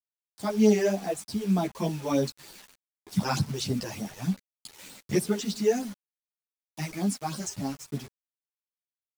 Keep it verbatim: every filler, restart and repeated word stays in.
Familie, als Team mal kommen wollt, fragt mich hinterher. Ja? Jetzt wünsche ich dir ein ganz waches Herz für die